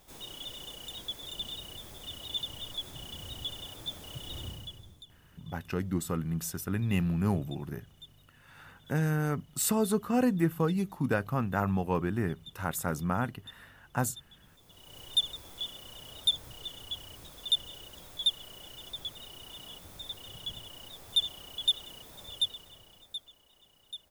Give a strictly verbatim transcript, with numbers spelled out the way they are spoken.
بچه های دو سال نیم سه ساله نمونه آورده. سازوکار دفاعی کودکان در مقابل ترس از مرگ از